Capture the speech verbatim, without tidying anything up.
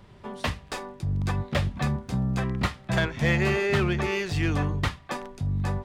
And here is you.